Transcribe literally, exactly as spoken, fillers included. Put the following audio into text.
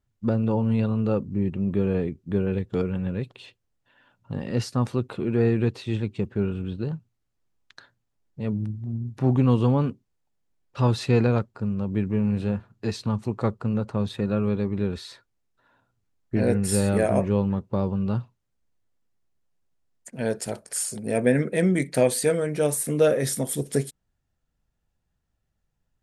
Ben de onun yanında büyüdüm göre, görerek, öğrenerek. Hani esnaflık ve üreticilik yapıyoruz biz de. Ya, bu- bugün o zaman tavsiyeler hakkında birbirimize esnaflık hakkında tavsiyeler verebiliriz. Birbirimize Evet ya, yardımcı olmak babında. evet haklısın. Ya benim en büyük tavsiyem önce aslında esnaflıktaki